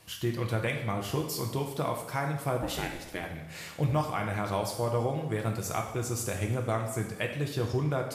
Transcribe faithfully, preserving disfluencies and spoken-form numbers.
steht unter Denkmalschutz und durfte auf keinen Fall beschädigt werden. Und noch eine Herausforderung: Während des Abrisses der Hängebank sind etliche hundert